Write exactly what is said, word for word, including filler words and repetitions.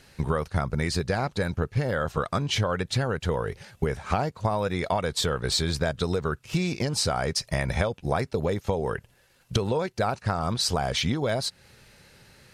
Growth companies adapt and prepare for uncharted territory with high-quality audit services that deliver key insights and help light the way forward. Deloitte dot com slash U S